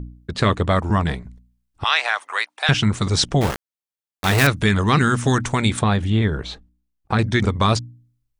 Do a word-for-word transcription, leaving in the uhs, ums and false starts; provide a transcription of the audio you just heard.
to talk about running. I have great passion for the sport. I have been a runner for twenty-five years. I do the bus,